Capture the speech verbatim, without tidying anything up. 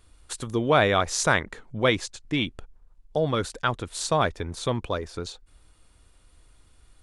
Most of the way I sank waist deep, almost out of sight in some places.